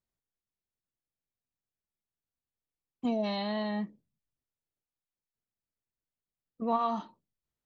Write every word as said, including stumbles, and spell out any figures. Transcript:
へえ。うわあ。